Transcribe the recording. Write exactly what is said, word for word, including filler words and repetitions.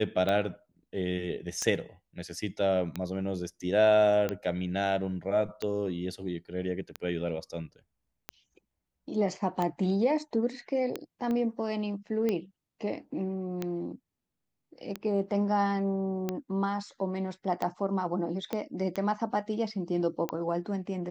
parar eh, de cero. Necesita más o menos estirar, caminar un rato y eso yo creería que te puede ayudar bastante. ¿Y las zapatillas, tú crees que también pueden influir? Que, mm, eh, que tengan más o menos plataforma. Bueno, yo es que de tema zapatillas entiendo poco, igual tú entiendes